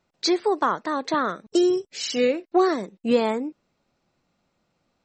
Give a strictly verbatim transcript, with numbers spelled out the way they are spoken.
支付宝到账一十万元。